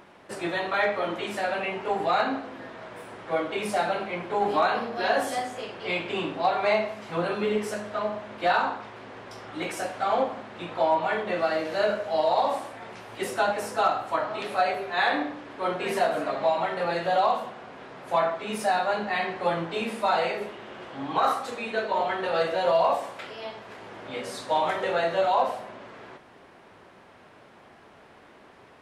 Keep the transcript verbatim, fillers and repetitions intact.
is given by twenty-seven into one, twenty-seven into one plus eighteen। और मैं theorem भी लिख सकता हूँ, क्या लिख सकता हूँ कि कॉमन डिवाइजर ऑफ किसका किसका forty-five एंड twenty-seven का, common divisor of forty-seven and twenty-five must be the common divisor of, yes, common divisor of